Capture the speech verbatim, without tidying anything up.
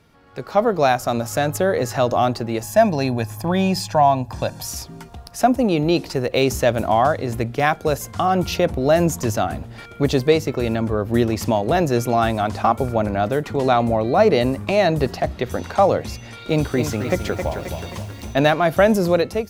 The cover glass on the sensor is held onto the assembly with three strong clips. Something unique to the A seven R is the gapless on-chip lens design, which is basically a number of really small lenses lying on top of one another to allow more light in and detect different colors, increasing, increasing picture, picture quality. quality. And that, my friends, is what it takes